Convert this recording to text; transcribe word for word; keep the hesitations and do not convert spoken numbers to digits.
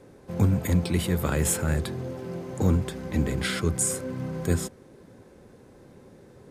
unendliche Weisheit und in den Schutz des